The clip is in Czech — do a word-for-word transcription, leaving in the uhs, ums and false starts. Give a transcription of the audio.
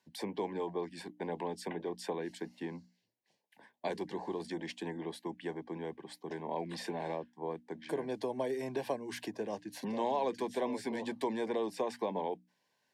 jsem toho měl velký, ten Jablonec jsem viděl celý předtím. A je to trochu rozdíl, když tě někdo dostoupí a vyplňuje prostory, no a umí si nahrát, vole, takže... Kromě toho mají i jinde fanoušky teda, ty co tam... No, ale to teda musím říct, že to mě teda docela zklamalo.